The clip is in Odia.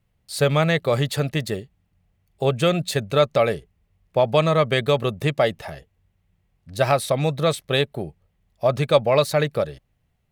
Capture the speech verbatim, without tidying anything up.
ସେମାନେ କହିଛନ୍ତି ଯେ ଓଜୋନ୍ ଛିଦ୍ର ତଳେ ପବନର ବେଗ ବୃଦ୍ଧି ପାଇଥାଏ, ଯାହା ସମୁଦ୍ର ସ୍ପ୍ରେକୁ ଅଧିକ ବଳଶାଳୀ କରେ ।